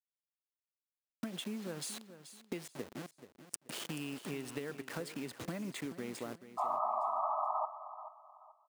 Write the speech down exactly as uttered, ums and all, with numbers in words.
Jesus is there. He is there because he is planning to raise Lazarus.